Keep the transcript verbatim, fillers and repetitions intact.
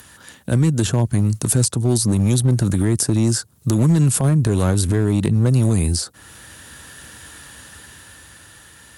Amid the shopping, the festivals, and the amusement of the great cities, the women find their lives varied in many ways.